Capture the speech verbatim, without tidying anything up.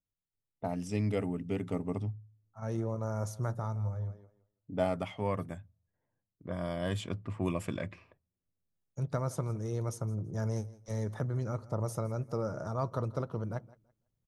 بتاع الزنجر والبرجر برضو. ايوه انا سمعت عنه، ايوه. ده ده حوار ده. ده عشق الطفولة في الأكل. انت مثلا ايه مثلا يعني، يعني بتحب مين اكتر مثلا انت؟ انا قارنت لك بين الاكل